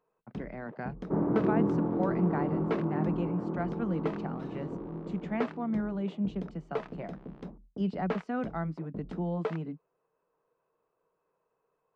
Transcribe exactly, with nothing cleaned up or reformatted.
Doctor Erica provides support and guidance in navigating stress-related challenges to transform your relationship to self-care. Each episode arms you with the tools needed